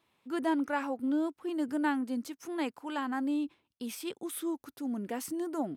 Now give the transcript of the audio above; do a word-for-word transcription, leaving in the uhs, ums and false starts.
गोदान ग्राहकनो फैनो गोनां दिन्थिफुंनायखौ लानानै एसे उसु खुथु मोनगासिनो दं।